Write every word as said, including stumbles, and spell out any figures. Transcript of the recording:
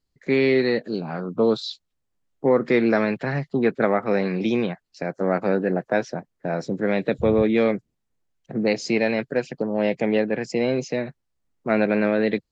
Que las dos, porque la ventaja es que yo trabajo en línea, o sea, trabajo desde la casa. O sea, simplemente puedo yo decir a la empresa que me voy a cambiar de residencia, mandar la nueva dirección